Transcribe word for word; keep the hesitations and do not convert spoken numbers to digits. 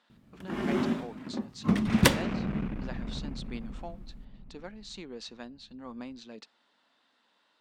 of navigating ordnance and, as I have since been informed, to very serious events in Romaine's later